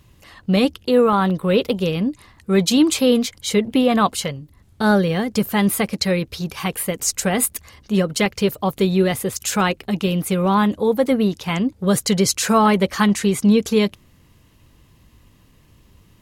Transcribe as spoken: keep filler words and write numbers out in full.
Make Iran great again, regime change should be an option. Earlier, Defense Secretary Pete Hegseth stressed the objective of the U S's strike against Iran over the weekend was to destroy the country's nuclear